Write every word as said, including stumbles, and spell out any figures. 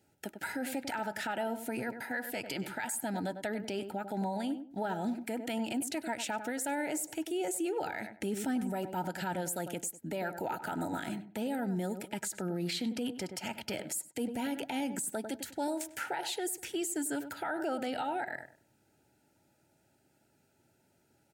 The perfect avocado for your perfect impress them on the third date guacamole? Well, good thing Instacart shoppers are as picky as you are. They find ripe avocados like it's their guac on the line. They are milk expiration date detectives. They bag eggs like the twelve precious pieces of cargo they are.